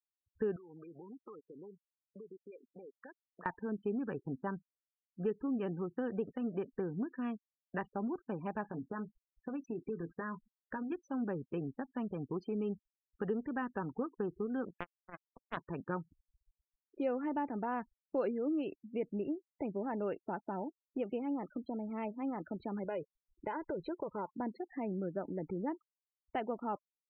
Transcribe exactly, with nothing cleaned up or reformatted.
từ đủ mười bốn tuổi trở lên đủ điều kiện để cấp đạt hơn chín mươi bảy phần trăm. Việc thu nhận hồ sơ định danh điện tử mức hai đạt sáu mươi mốt phẩy hai mươi ba phần trăm so với chỉ tiêu được giao, cao nhất trong bảy tỉnh giáp ranh Thành phố Hồ Chí Minh và đứng thứ ba toàn quốc về số lượng đạt thành công. Chiều hai mươi ba tháng ba, Hội hữu nghị Việt Mỹ thành phố Hà Nội khóa sáu, nhiệm kỳ hai nghìn không trăm hai mươi hai đến hai nghìn không trăm hai mươi bảy đã tổ chức cuộc họp ban chấp hành mở rộng lần thứ nhất. Tại cuộc họp,